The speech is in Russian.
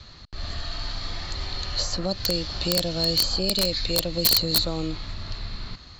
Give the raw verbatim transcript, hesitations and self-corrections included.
сваты первая серия первый сезон